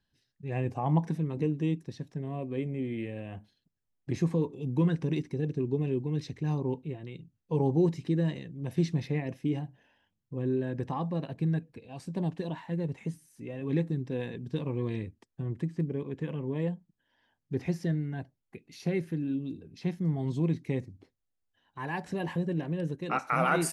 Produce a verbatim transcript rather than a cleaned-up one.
يعني تعمقت في المجال ده، اكتشفت ان هو بإني بيشوفوا الجمل، طريقة كتابة الجمل، الجمل شكلها رو يعني روبوتي كده، مفيش مشاعر فيها، ولا بتعبر اكنك اصل انت ما بتقرا حاجه بتحس يعني، ولكن انت بتقرا روايات، لما بتكتب رو... تقرا روايه بتحس انك شايف ال... شايف من منظور الكاتب، على عكس بقى الحاجات اللي عاملها الذكاء ع- على الاصطناعي. عكس